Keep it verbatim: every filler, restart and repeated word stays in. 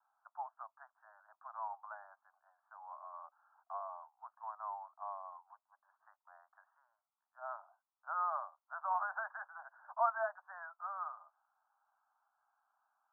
to post up pictures and put her on blast and, and show her uh, uh, what's going on uh, with, with this chick, man, because she, uh, uh, that's all, all that I can say is, uh.